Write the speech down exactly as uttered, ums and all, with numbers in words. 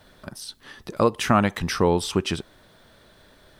The electronic control switches